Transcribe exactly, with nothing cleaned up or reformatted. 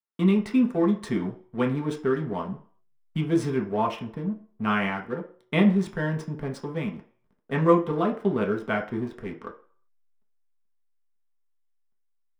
In eighteen forty-two, when he was thirty-one, he visited Washington, Niagara, and his parents in Pennsylvania, and wrote delightful letters back to his paper.